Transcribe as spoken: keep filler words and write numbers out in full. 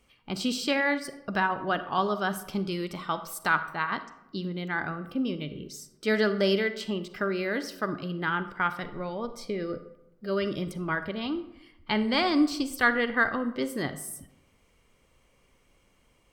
And she shares about what all of us can do to help stop that, even in our own communities. Deirdre later changed careers from a nonprofit role to going into marketing, and then she started her own business.